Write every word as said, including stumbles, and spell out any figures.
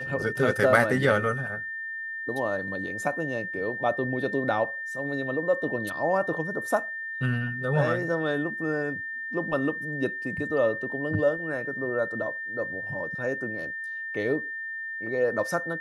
Dự thư thời thầy cơ bay mà tới giờ dạng, luôn hả? đúng rồi, mà dạng sách đó nha, kiểu ba tôi mua cho tôi đọc xong rồi, nhưng mà lúc đó tôi còn nhỏ quá, tôi không thích đọc sách. Ừ, đúng rồi. Đấy, xong rồi lúc ờ, lúc mình lúc dịch thì cái tôi là tôi cũng lớn lớn ra, cái tôi ra tôi đọc đọc một hồi, thấy tôi ngại kiểu cái đọc sách nó